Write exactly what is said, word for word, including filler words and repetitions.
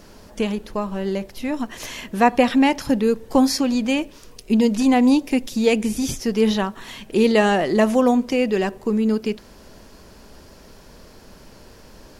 Territoire lecture va permettre de consolider une dynamique qui existe déjà et la, la volonté de la communauté